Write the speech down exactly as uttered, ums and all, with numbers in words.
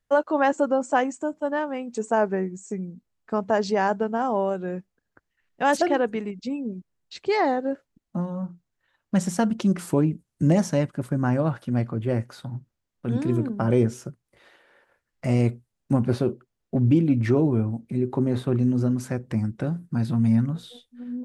ela começa a dançar instantaneamente, sabe? Assim, contagiada na hora. Eu acho que Sabe? era Billie Jean. Acho que era. Ó, mas você sabe quem que foi, nessa época, foi maior que Michael Jackson? Por incrível que Hum, pareça. É uma pessoa. O Billy Joel, ele começou ali nos anos setenta mais ou menos.